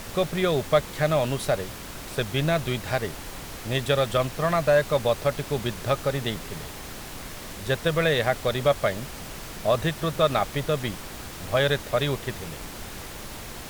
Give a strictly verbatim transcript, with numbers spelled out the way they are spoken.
ଲୋକପ୍ରିୟ ଉପାଖ୍ୟାନ ଅନୁସାରେ ସେ ବିନା ଦ୍ୱିଧାରେ ନିଜର ଯନ୍ତ୍ରଣାଦାୟକ ବଥଟିକୁ ବିଦ୍ଧ କରି ଦେଇଥିଲେ, ଯେତେବେଳେ ଏହା କରିବା ପାଇଁ ଅଧିକୃତ ନାପିତ ବି ଭୟରେ ଥରି ଉଠିଥିଲେ ।